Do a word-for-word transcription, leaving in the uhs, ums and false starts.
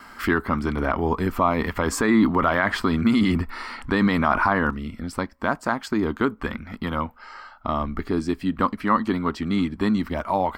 fear comes into that. Well, if I if I say what I actually need, they may not hire me. And it's like, that's actually a good thing, you know, um, because if you don't, if you aren't getting what you need, then you've got all